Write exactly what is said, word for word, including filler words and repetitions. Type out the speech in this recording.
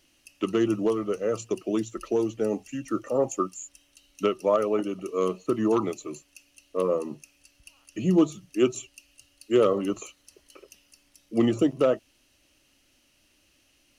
debated whether to ask the police to close down future concerts that violated uh, city ordinances. Um, he was, it's, yeah, it's, when you think back